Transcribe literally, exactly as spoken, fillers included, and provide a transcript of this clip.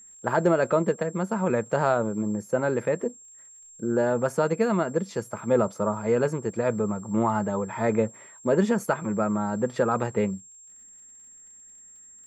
لحد ما الاكونت بتاعي اتمسح، ولعبتها من السنه اللي فاتت. لا بس بعد كده ما قدرتش استحملها بصراحه، هي لازم تتلعب بمجموعه، ده اول حاجه. ما قدرتش استحمل بقى، ما قدرتش العبها تاني.